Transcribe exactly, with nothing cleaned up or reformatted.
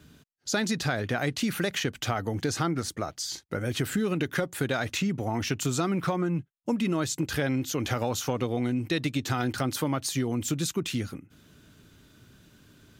Seien Sie Teil der I T-Flagship-Tagung des Handelsblatts, bei welcher führende Köpfe der I T-Branche zusammenkommen, um die neuesten Trends und Herausforderungen der digitalen Transformation zu diskutieren.